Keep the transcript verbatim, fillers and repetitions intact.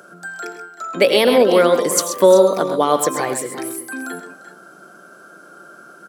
The animal world is full of wild surprises.